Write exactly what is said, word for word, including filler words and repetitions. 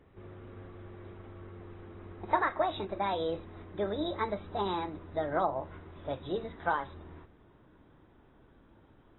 So my question today is, do we understand the role that Jesus Christ